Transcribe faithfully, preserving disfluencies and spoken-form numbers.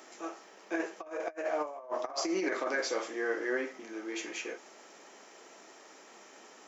Uh, and I, I, uh, I was thinking in the context of you're, you're already in a relationship.